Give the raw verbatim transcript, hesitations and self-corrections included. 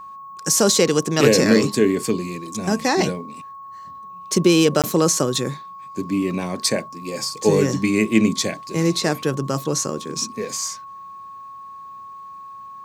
associated with the military. Yeah, military affiliated. No, okay. You know, to be a Buffalo Soldier. To be in our chapter, yes. Or yeah. to be in any chapter. Any chapter of the Buffalo Soldiers. Yes.